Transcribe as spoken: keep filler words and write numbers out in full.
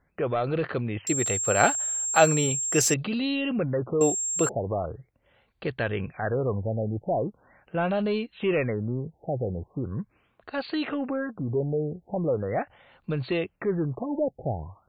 गोबां रोखोमनि सिबिथाइफोरा आंनि गोसो गिलिर मोन्नायखौ बोखारबाय। केटारिं आरो रंजानायनिफ्राय लानानै जिरायनायनि साजायनायसिम, गासैखौबो दिदोमै सामलायनाया मोनसे गोजोनथाव बाथ्रा।